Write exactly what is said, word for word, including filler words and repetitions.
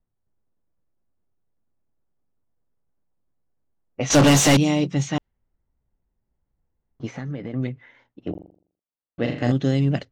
Eso pensaría y pensar, quizás meterme y ver canuto de mi parte.